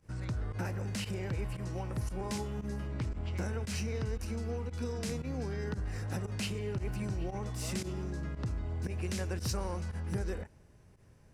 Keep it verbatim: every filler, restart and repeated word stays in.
I don't care if you wanna flow, I don't care if you wanna go anywhere, I don't care if you want to make another song, another